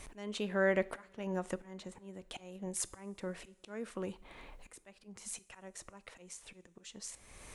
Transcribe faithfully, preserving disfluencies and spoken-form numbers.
Then she heard a crackling of the branches near the cave and sprang to her feet joyfully, expecting to see Kadok's black face through the bushes.